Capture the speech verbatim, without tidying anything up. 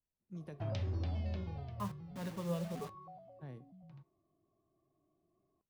に択なんです。あ、なるほど、なるほど。はい。